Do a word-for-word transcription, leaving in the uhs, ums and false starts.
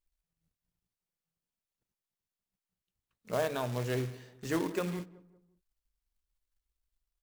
Ouais, non, moi j'ai j'ai aucun doute.